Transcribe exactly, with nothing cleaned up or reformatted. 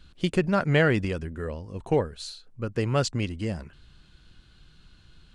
He could not marry the other girl, of course, but they must meet again.